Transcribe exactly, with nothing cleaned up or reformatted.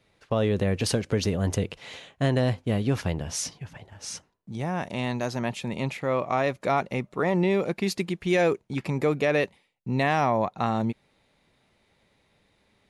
while you're there, just search Bridge the Atlantic, and uh, yeah, you'll find us. You'll find us. Yeah, and as I mentioned in the intro, I've got a brand new acoustic E P out. You can go get it now. Um,